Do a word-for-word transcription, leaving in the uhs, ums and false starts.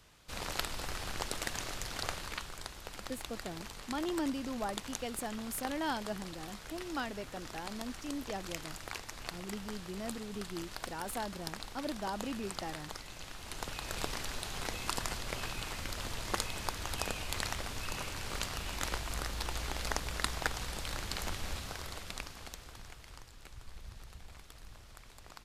ತಪ್ಪಿಸ್ಕೊತ ಮನಿ ಮಂದಿದು ವಾಡ್ಕಿ ಕೆಲ್ಸಾನೂ ಸರಳ ಆಗಹಂಗ ಹೆಂಗ್ ಮಾಡ್ಬೇಕಂತ ನಂಗ್ ಚಿಂತ್ಯಾಗ್ಯಾದ. ಅವ್ರಿಗಿ ದಿನದ್ ರೂಢಿಗಿ ತ್ರಾಸಾದ್ರ ಅವ್ರ್ ಗಾಬ್ರಿ ಬೀಳ್ತಾರ.